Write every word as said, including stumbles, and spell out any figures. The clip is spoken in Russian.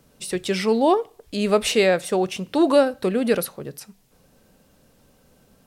все тяжело и вообще все очень туго, то люди расходятся.